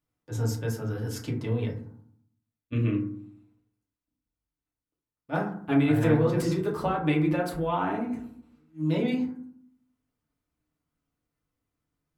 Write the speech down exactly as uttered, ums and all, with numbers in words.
Business business, just keep doing it. Mm-hmm. Huh? I mean, if I they're willing just, to do the collab, maybe that's why. Maybe.